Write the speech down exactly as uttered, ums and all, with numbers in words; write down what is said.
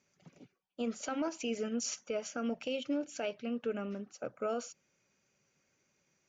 In summer seasons there are some occasional cycling tournaments across